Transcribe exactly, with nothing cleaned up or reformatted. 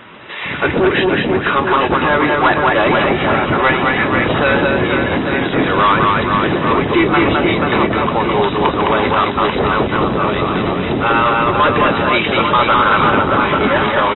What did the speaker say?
Unfortunately, we can't come on a very wet day, great uncertainty to arrive, but we do manage to get a couple of calls on the way up this mountainside. I might be able to see some other